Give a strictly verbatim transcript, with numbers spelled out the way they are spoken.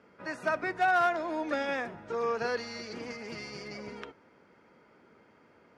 सब जानू मैं तो धरी